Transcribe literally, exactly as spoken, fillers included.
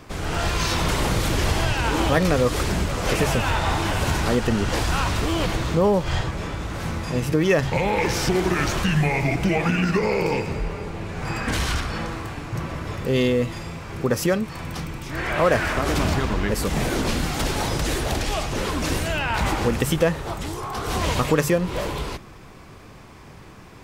Ragnarok. ¿Qué es eso? Ah, ya entendí. No. Necesito vida. Has sobreestimado tu habilidad. Eh... Curación. Ahora. Eso. Vueltecita. Más curación.